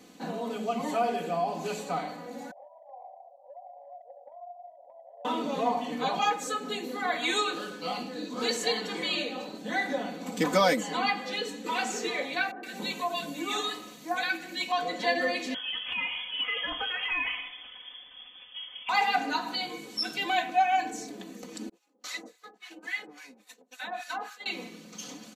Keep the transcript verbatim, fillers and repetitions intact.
Only one side is all this time. I want something for our youth. Listen to me. Keep going. It's not just us here. You have to think about the youth. You have to think about the generation. I have nothing. Look at my pants. It's freaking ripped. I have nothing.